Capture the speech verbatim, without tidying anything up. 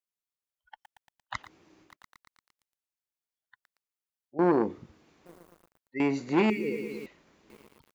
О, ты здесь?